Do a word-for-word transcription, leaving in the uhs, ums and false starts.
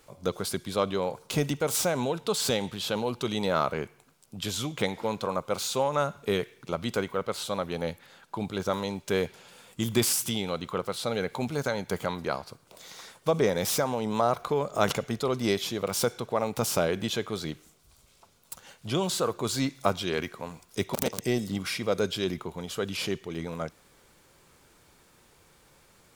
da questo episodio che di per sé è molto semplice, molto lineare. Gesù che incontra una persona e la vita di quella persona viene completamente, il destino di quella persona viene completamente cambiato. Va bene, siamo in Marco al capitolo dieci, versetto quarantasei, dice così: giunsero così a Gerico, e come egli usciva da Gerico con i suoi discepoli in una